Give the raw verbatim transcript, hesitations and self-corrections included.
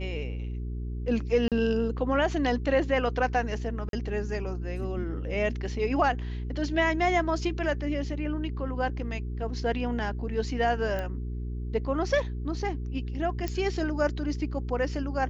eh, el, el, como lo hacen el tres D, lo tratan de hacer, ¿no? El tres D, los de Google Earth, qué sé yo, igual. Entonces me, me ha llamado siempre la atención, sería el único lugar que me causaría una curiosidad uh, de conocer, no sé, y creo que sí es el lugar turístico por ese lugar.